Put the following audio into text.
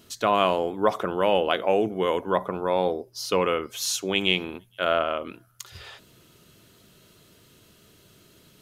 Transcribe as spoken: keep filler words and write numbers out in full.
style rock and roll, like old world rock and roll sort of swinging um